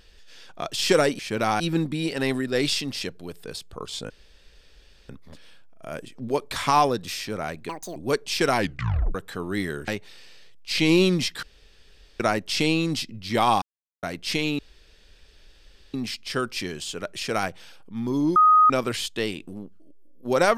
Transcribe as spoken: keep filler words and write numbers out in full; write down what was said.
Uh, should I, should I even be in a relationship with this person? Uh, what college should I go to? What should I do for a career? Should I change? Should I change jobs? Should I change churches? Should I, should I move to another state? Whatever